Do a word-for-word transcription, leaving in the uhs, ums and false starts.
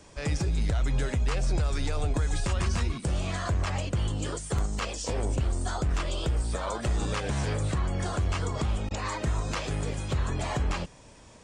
I be dirty dancing, now the yelling gravy Swayze. Damn, baby, you so vicious, oh. You so clean, so, so delicious. How come you ain't got no business? Count that